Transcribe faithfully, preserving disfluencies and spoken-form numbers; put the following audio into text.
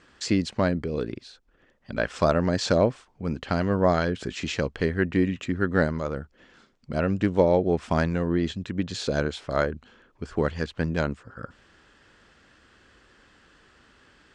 exceeds my abilities, and I flatter myself, when the time arrives that she shall pay her duty to her grandmother, Madame Duval will find no reason to be dissatisfied with what has been done for her.